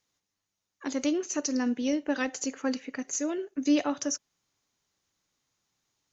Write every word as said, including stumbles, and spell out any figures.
Allerdings hatte Lambiel bereits die Qualifikation wie auch das